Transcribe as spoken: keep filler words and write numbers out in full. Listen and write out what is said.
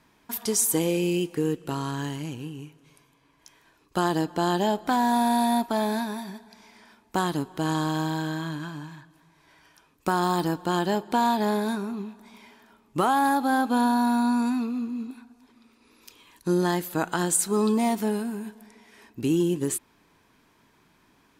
Have to say goodbye. Ba da ba da ba ba, ba da ba, ba da ba da ba da, ba ba ba. Life for us will never be the same.